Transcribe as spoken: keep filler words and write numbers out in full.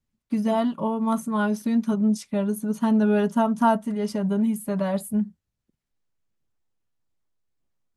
Güzel o masmavi suyun tadını çıkarırız ve sen de böyle tam tatil yaşadığını hissedersin.